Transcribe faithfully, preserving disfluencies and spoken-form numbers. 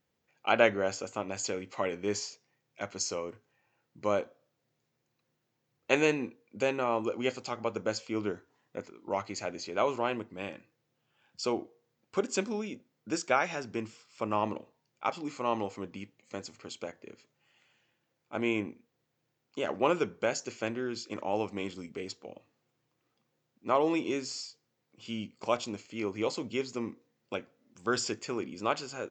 I digress. That's not necessarily part of this episode, but and then then uh, we have to talk about the best fielder that the Rockies had this year. That was Ryan McMahon. So put it simply, this guy has been phenomenal, absolutely phenomenal from a defensive perspective. I mean, yeah, one of the best defenders in all of Major League Baseball. Not only is he clutch in the field, he also gives them like versatility. He's not just has